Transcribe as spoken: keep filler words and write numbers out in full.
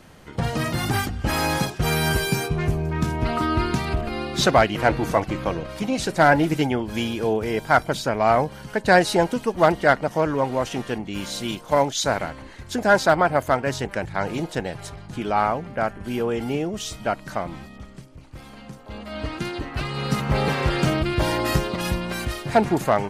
สบายดีท่านผู้ฟังที่เคารพที่นี่สถานีวิทยุ วี โอ เอ ภาคภาษาลาวกระจายเสียงทุกๆวันจากนครหลวงวอชิงตันดีซีของสหรัฐซึ่งท่านสามารถรับฟังได้เช่นกันทางอินเทอร์เน็ตที่ ลาว ดอท วี โอ เอ นิวส์ ดอท คอม ท่านผู้ฟัง